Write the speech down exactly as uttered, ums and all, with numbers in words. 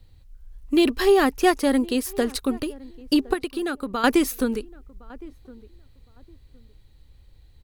నిర్భయ అత్యాచారం కేసు తలచుకుంటే ఇప్పటికీ నాకు బాధేస్తుంది.